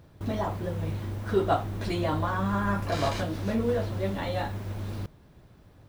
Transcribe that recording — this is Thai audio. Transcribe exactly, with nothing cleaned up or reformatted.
ไม่หลับเลยคือแบบเพลียมากแต่แบบมันไม่รู้จะทำยังไงอะ